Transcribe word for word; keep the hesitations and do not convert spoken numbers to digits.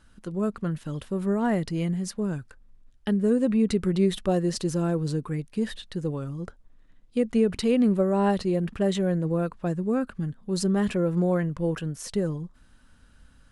The workman felt for variety in his work, and though the beauty produced by this desire was a great gift to the world, yet the obtaining variety and pleasure in the work by the workman was a matter of more importance still.